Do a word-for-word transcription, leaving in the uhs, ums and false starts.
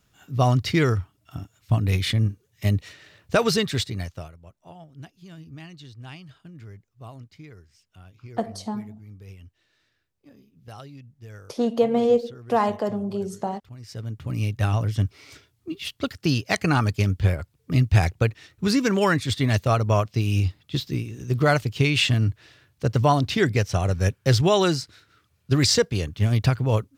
volunteer uh, foundation. And that was interesting, I thought, about, oh, you know, he manages nine hundred volunteers uh, here अच्छा. in Greater Green Bay. And you know, he valued their ठीक है, मैं ये try करूंगी इस बार. twenty-seven, twenty-eight dollars. And you just look at the economic impact. impact. But it was even more interesting, I thought, about the just the, the gratification that the volunteer gets out of it, as well as the recipient. You know, you talk about